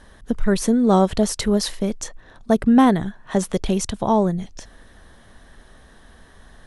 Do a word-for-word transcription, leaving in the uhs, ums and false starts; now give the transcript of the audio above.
The person loved as to us fit, like manna has the taste of all in it.